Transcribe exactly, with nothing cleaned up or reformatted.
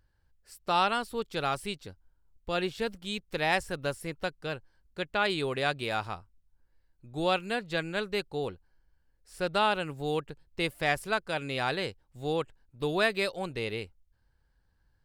सतारां सौ चरासी च, परिशद् गी त्रै सदस्यें तक्कर घटाई ओड़ेआ गेआ हा; गवर्नर-जनरल दे कोल सधारण वोट ते फैसला करने आह्‌ले वोट दोऐ गै होंदे रेह्।